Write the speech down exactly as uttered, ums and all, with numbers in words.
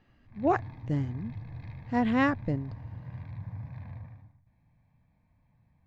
What, then, had happened?